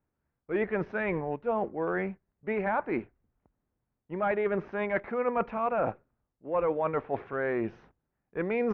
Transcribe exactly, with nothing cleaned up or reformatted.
Well, you can sing, well, don't worry, be happy. You might even sing Hakuna Matata. What a wonderful phrase. It means